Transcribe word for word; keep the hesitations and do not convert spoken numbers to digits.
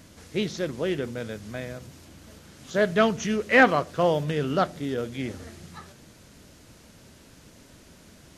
He said, wait a minute, man. Said, don't you ever call me lucky again.